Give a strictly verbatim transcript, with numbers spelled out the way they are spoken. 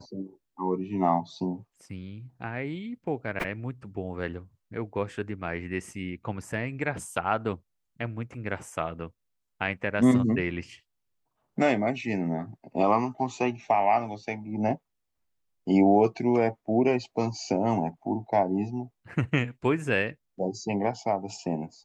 sim, a original, sim. Sim. Aí, pô, cara, é muito bom, velho. Eu gosto demais desse. Como isso é engraçado. É muito engraçado a interação Uhum. deles. Não, imagino, né? Ela não consegue falar, não consegue, né? E o outro é pura expansão, é puro carisma. Pois é. Deve ser engraçado as cenas.